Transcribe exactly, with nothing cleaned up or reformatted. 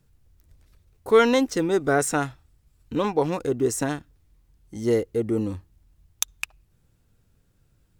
Kor ne nkyɛmu ebiasa no mbɔho aduasa yɛ eduonu.